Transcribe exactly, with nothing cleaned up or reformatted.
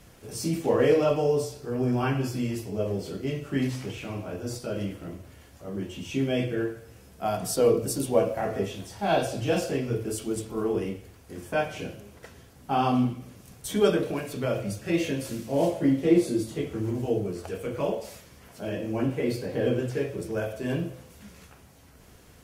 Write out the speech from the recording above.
The C four A levels, early Lyme disease, the levels are increased, as shown by this study from uh, Richie Shoemaker. Uh, so this is what our patients had, suggesting that this was early infection. Um, two other points about these patients. In all three cases, tick removal was difficult. Uh, in one case, the head of the tick was left in.